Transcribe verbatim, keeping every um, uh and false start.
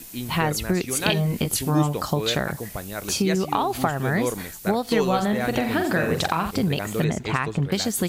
has roots in its rural culture. To all farmers, wolves are well known for their hunger, which often makes them attack and viciously